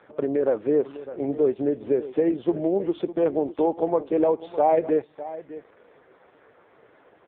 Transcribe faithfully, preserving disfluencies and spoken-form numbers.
a primeira vez, em dois mil e dezesseis, o mundo se perguntou como aquele outsider